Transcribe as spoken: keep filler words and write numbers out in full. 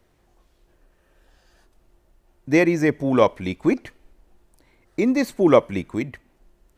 there is a pool of liquid. In this pool of liquid,